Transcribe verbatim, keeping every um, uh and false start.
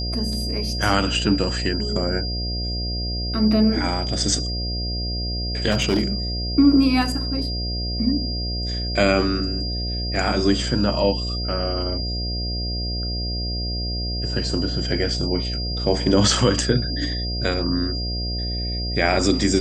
Das ist echt. Ja, das stimmt auf jeden Fall. Und dann. Ja, das ist. Ja, Entschuldige. Nee, ja, sag ruhig. Mhm. Ähm, ja, also ich finde auch, äh, jetzt habe ich so ein bisschen vergessen, wo ich drauf hinaus wollte. Ähm, ja, also diese